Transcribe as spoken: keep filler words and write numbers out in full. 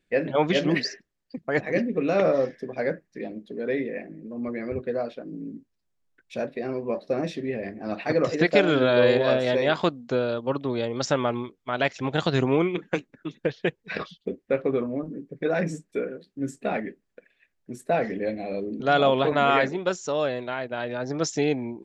يا ابني هو مفيش يا ابني فلوس الحاجات الحاجات دي. دي كلها بتبقى حاجات يعني تجارية، يعني ان هم بيعملوا كده عشان مش عارف ايه. انا ما بقتنعش بيها يعني. انا طب الحاجة الوحيدة تفتكر فعلا اللي هو آه، يعني شايف. ياخد آه، برضو يعني مثلا مع الم- مع الاكل ممكن ياخد هرمون؟ تاخد هرمون؟ انت كده عايز ت- مستعجل، مستعجل يعني على ال- لا لا على والله الفورمة احنا جامد. عايزين بس اه يعني عادي عادي عايزين بس ايه